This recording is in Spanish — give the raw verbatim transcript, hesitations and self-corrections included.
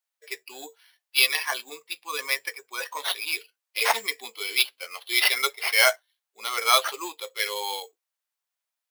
que tú tienes algún tipo de meta que puedes conseguir. Ese es mi punto de vista. No estoy diciendo que sea una verdad absoluta, pero